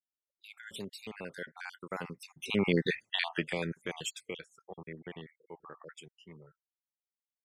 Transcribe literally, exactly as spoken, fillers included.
Argentina, their bad run continued and again finished fifth, only winning over Argentina.